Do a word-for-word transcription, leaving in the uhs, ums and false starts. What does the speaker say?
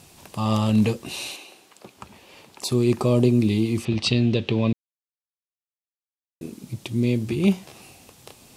and so accordingly if we'll change that one, it may be